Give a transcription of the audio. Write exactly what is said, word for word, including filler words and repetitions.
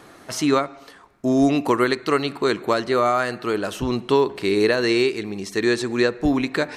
masiva, un correo electrónico del cual llevaba dentro del asunto que era del Ministerio de Seguridad Pública